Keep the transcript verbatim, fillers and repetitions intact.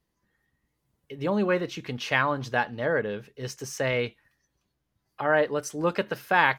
the only way that you can challenge that narrative is to say, all right, let's look at the fact